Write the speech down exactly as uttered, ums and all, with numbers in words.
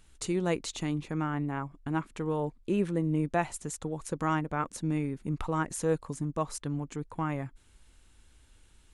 Too late to change her mind now, and after all, Evelyn knew best as to what a bride about to move in polite circles in Boston would require.